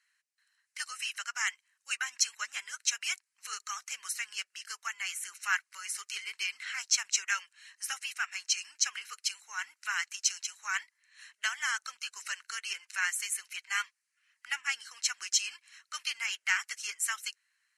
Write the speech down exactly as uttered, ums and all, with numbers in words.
Thưa quý vị và các bạn, Ủy ban Chứng khoán Nhà nước cho biết vừa có thêm một doanh nghiệp bị cơ quan này xử phạt với số tiền lên đến hai trăm triệu đồng do vi phạm hành chính trong lĩnh vực chứng khoán và thị trường chứng khoán. Đó là Công ty Cổ phần Cơ điện và Xây dựng Việt Nam. Năm hai nghìn không trăm mười chín, công ty này đã thực hiện giao dịch